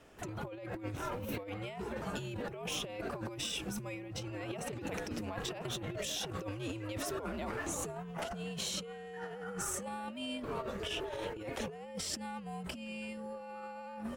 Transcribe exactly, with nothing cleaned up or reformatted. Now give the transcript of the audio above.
poległym w wojnie i proszę kogoś z mojej rodziny, ja sobie tak to tłumaczę, żeby przyszedł do mnie i mnie wspomniał. Zamknij się, zamilcz, jak leśna mogiła.